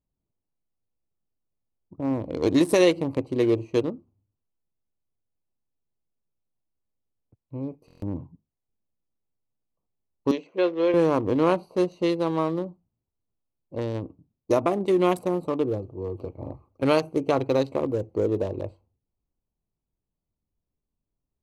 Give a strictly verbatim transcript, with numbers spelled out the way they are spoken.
Ha, lisedeyken Fatih ile görüşüyordun. Evet. Hı. Bu iş biraz öyle ya. Üniversite şey zamanı e, ya bence üniversiteden sonra da biraz bu olacak ama. Üniversitedeki arkadaşlar da hep böyle derler.